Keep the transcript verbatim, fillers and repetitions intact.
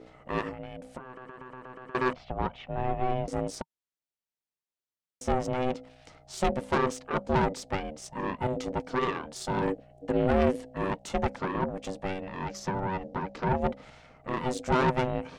I need food to watch movies and services need super fast upload speeds uh, into the cloud. So the move uh, to the cloud, which has been uh, accelerated by COVID, uh, is driving